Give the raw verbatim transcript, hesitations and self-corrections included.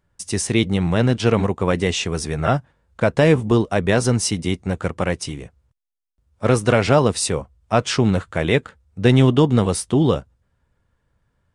средним менеджером руководящего звена, Катаев был обязан сидеть на корпоративе. Раздражало все, от шумных коллег до неудобного стула,